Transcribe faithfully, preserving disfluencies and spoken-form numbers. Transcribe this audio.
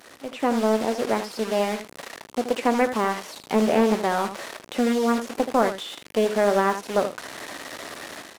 It trembled as it rested there, but the tremor passed, and Annabel, turning once at the porch, gave her a last look.